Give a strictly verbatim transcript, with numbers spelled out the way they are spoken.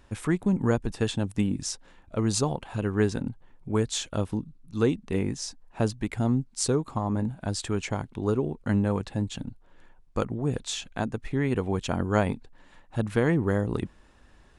A frequent repetition of these, a result had arisen, which, of late days, has become so common as to attract little or no attention, but which, at the period of which I write, had very rarely